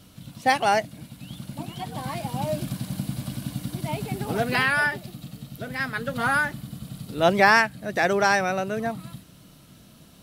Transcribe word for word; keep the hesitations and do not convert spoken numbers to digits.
Sát lại. Bấm cánh lại, ừ. Để cho lên ga thôi. Lên ga mạnh chút nữa thôi. Lên ga, nó chạy đu đai mà lên nước nhá.